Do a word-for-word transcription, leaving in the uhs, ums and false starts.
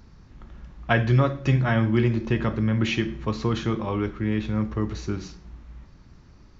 I do not think I am willing to take up the membership for social or recreational purposes.